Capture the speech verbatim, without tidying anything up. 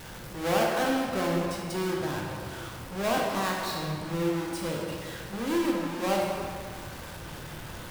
What are you going to do about it? What action will you take? We would love